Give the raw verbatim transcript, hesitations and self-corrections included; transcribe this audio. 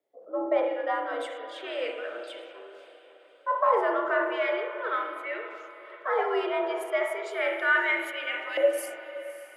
no período da noite contigo. Eu, tipo, rapaz, eu nunca vi ele não, viu? Aí o William disse desse jeito, ó, minha filha, pois